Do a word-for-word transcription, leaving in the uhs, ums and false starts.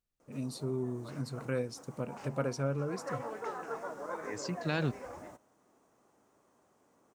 en sus, en sus redes. ¿Te, pare- te parece haberla visto? Eh, sí, claro.